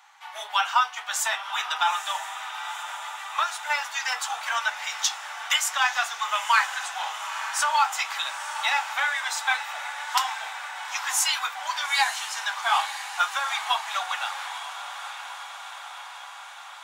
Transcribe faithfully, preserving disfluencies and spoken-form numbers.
will one hundred percent win the Ballon d'Or. Most players do their talking on the pitch. This guy does it with a mic as well. So articulate, yeah, very respectful, humble. You can see with all the reactions in the crowd, a very popular winner.